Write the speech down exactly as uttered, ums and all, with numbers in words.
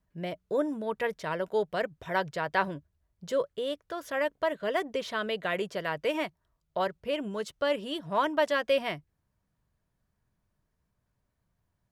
मैं उन मोटर चालकों पर भड़क जाता हूँ जो एक तो सड़क पर गलत दिशा में गाड़ी चलाते हैं और फिर मुझ पर ही हॉर्न बजाते हैं।